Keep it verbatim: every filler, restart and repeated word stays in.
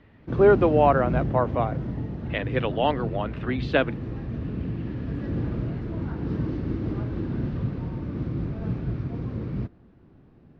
Cleared the water on that par five. And hit a longer one, three seventy.